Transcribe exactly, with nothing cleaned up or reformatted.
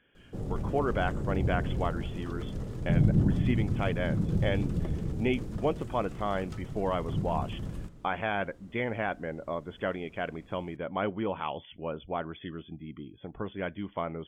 were quarterback, running backs, wide receivers, and receiving tight ends. And Nate, once upon a time before I was washed, I had Dan Hatman of the Scouting Academy tell me that my wheelhouse was wide receivers and D Bs. And personally, I do find those